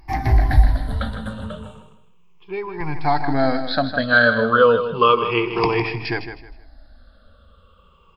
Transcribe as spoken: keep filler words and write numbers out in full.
Today we're going to talk about something I have a real love-hate relationship